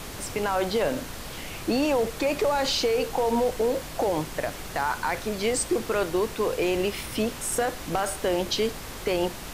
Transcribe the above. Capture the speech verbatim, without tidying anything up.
esse final de ano. E o que que eu achei como um contra, tá? Aqui diz que o produto ele fixa bastante tempo